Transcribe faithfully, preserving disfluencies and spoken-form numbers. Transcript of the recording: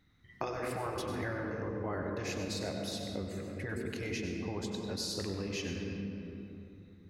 Other forms of hair will require additional steps of purification post-acetylation.